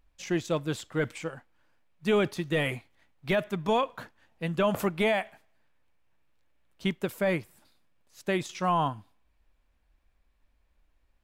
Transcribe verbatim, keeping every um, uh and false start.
Mysteries of the Scripture. Do it today. Get the book, and don't forget, keep the faith. Stay strong.